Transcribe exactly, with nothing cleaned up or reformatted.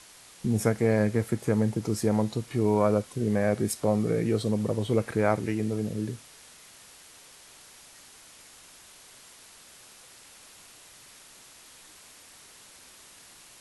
Mi sa che, che effettivamente tu sia molto più adatto di me a rispondere. Io sono bravo solo a crearli gli indovinelli.